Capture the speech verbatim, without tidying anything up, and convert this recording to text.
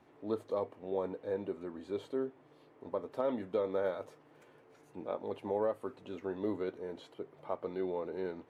lift up one end of the resistor. And by the time you've done that, not much more effort to just remove it and pop a new one in.